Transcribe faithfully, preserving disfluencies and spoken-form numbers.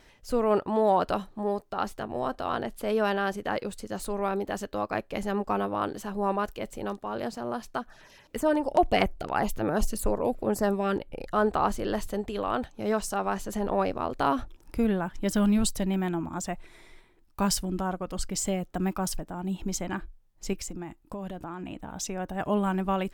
surun muoto muuttaa sitä muotoaan, että se ei ole enää sitä, just sitä surua, mitä se tuo kaikkea siinä mukana, vaan sä huomaatkin, että siinä on paljon sellaista. Se on niin kuin opettavaista myös se suru, kun sen vaan antaa sille sen tilan ja jossain vaiheessa sen oivaltaa. Kyllä, ja se on just se nimenomaan se kasvun tarkoituskin se, että me kasvetaan ihmisenä. Siksi me kohdataan niitä asioita ja ollaan ne valit,